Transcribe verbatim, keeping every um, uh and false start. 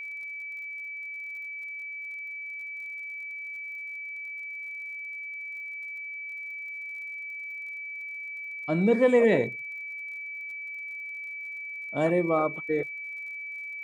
अंदर चले गए? अरे बाप रे।